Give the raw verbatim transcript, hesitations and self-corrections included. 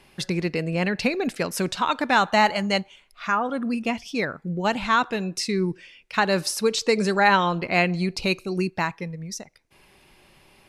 needed in the entertainment field. So talk about that. And then how did we get here? What happened to kind of switch things around and you take the leap back into music?